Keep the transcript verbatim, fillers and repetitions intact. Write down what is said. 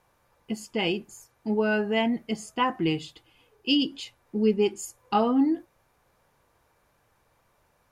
Estates were then established, each with its own